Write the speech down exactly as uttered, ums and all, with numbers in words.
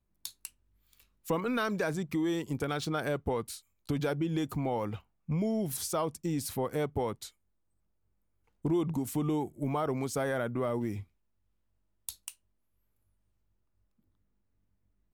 From Nnamdi Azikiwe International Airport to Jabi Lake Mall, move southeast for airport. Road go follow Umaru Musa Yar'Adua way.